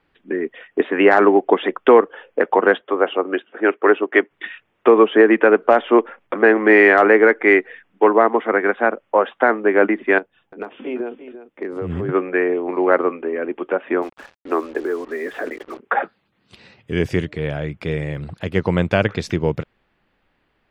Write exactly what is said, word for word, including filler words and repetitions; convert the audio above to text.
de ese diálogo co sector e co resto das administracións. Por eso que todo se edita de paso, tamén me alegra que volvamos a regresar ao stand de Galicia na Fira, que foi donde un lugar donde a Diputación non debeu de salir nunca. É dicir que hai que hai que comentar que estivo